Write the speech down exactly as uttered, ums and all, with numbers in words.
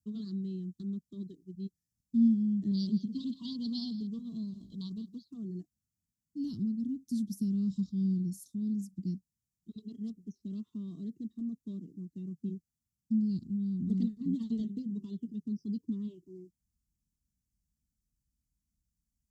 اللغه العاميه محمد صادق ودي. امم آه، انت بتقري حاجه بقى باللغه العربيه الفصحى ولا لا؟ لا ما جربتش بصراحة خالص خالص بجد. انا جربت الصراحه، قريت لمحمد طارق لو تعرفيه، لا ما ده ما كان عندي على الفيسبوك على فكره، كان صديق معايا كمان.